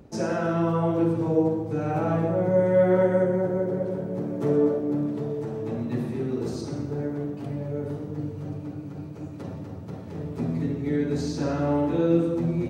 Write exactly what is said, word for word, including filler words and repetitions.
Sound of hope that I heard, and if you listen very carefully, you can hear the sound of me.